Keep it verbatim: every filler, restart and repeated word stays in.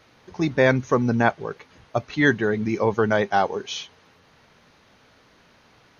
Quickly banned from the network, appear during the overnight hours.